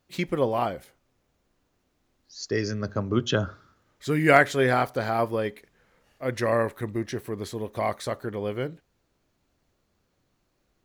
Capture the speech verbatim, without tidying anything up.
keep it alive? Stays in the kombucha. So you actually have to have like a jar of kombucha for this little cocksucker to live in?